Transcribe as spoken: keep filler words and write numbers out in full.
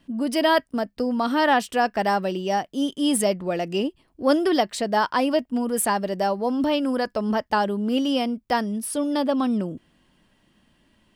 ಗುಜರಾತ್ ಮತ್ತು ಮಹಾರಾಷ್ಟ್ರ ಕರಾವಳಿಯ ಇಇಜೆಡ್ ಒಳಗೆ ಒಂದು ಲಕ್ಷದ ಐವತ್ತ್ಮೂರು ಸಾವಿರದ ಒಂಬೈನೂರ ತೊಂಬತ್ತಾರು ಮಿಲಿಯನ್ ಟನ್ ಸುಣ್ಣದ ಮಣ್ಣು.